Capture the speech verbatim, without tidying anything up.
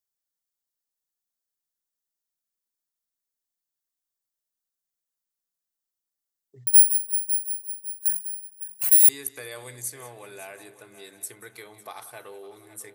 Sí, estaría buenísimo volar. Yo también, siempre que veo un pájaro o un insecto.